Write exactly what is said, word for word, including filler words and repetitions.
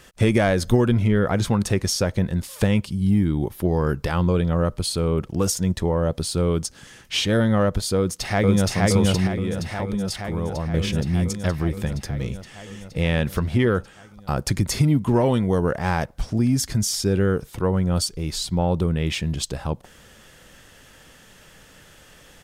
Hey guys, Gordon here. I just want to take a second and thank you for downloading our episode, listening to our episodes, sharing our episodes, tagging us, tagging us, tagging us, helping us grow our mission. It means everything to me. And from here, Uh, to continue growing where we're at, please consider throwing us a small donation just to help